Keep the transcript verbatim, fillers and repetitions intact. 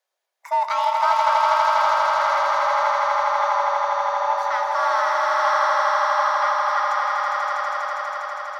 คือไอซ์ก็อยู่